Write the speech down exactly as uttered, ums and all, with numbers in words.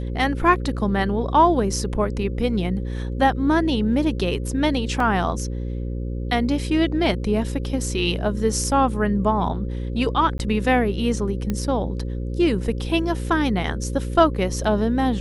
and practical men will always support the opinion that money mitigates many trials. And if you admit the efficacy of this sovereign balm, you ought to be very easily consoled, you, the king of finance, the focus of immeasurable